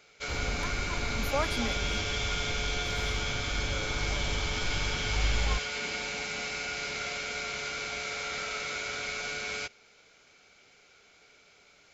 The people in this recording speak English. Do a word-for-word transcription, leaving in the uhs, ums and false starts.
Unfortunately.